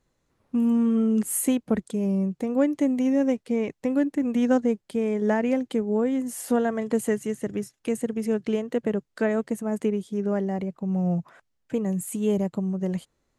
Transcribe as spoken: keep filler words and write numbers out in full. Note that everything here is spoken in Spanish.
Mm, sí, porque tengo entendido de que tengo entendido de que el área al que voy solamente sé si es servicio, qué es servicio al cliente, pero creo que es más dirigido al área como financiera, como de la